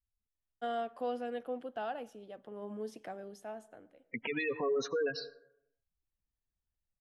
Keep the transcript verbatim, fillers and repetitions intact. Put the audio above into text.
Una cosa en el computador y sí, ya pongo música, me gusta bastante. ¿En qué videojuegos juegas?